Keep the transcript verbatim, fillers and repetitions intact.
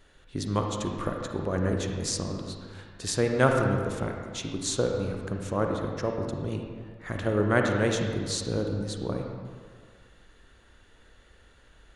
He is much too practical by nature, Miss Sanders, to say nothing of the fact that she would certainly have confided her trouble to me, had her imagination been stirred in this way.